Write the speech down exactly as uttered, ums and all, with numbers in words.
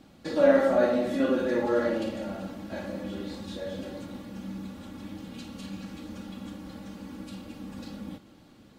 To clarify, do you feel that there were any uh, academic release discussions?